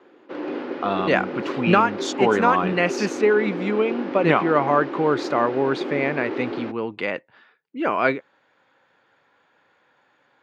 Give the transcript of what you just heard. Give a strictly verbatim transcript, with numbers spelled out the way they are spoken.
Um, yeah, between not it's not necessary viewing, but no. if you're a hardcore Star Wars fan, I think you will get, you know, I